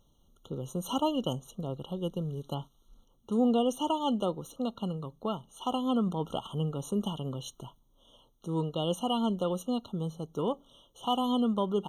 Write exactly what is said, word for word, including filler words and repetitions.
그것은 사랑이란 생각을 하게 됩니다. 누군가를 사랑한다고 생각하는 것과 사랑하는 법을 아는 것은 다른 것이다. 누군가를 사랑한다고 생각하면서도 사랑하는 법을